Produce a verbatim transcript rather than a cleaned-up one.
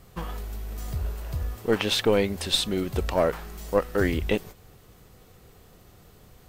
We're just going to smooth the part, or, or it.